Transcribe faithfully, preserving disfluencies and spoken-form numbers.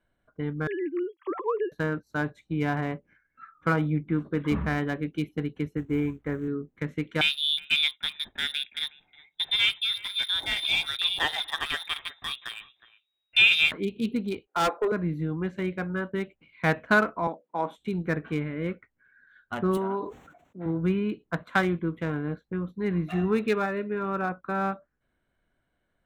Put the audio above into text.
मैं सर्च किया है, थोड़ा यूट्यूब पे देखा है जाके किस तरीके से दे इंटरव्यू, कैसे क्या एक एक देखिए, आपको अगर रिज्यूमे सही करना है तो एक हैथर ऑस्टिन करके है एक, तो वो भी अच्छा यूट्यूब चैनल है, उसपे उसने रिज्यूमे के बारे में और आपका